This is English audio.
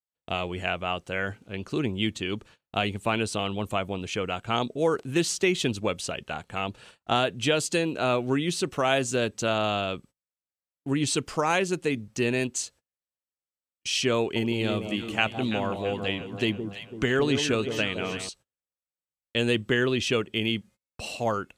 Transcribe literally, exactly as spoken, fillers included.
uh, we have out there, including YouTube. Uh, you can find us on one five one the show dot com or this station's website dot com. Uh, Justin, uh, were you surprised that uh, were you surprised that they didn't show any of the Captain Marvel? They they barely showed Thanos, and they barely showed any part